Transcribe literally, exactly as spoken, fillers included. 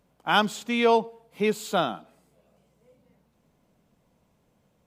I'm still His son.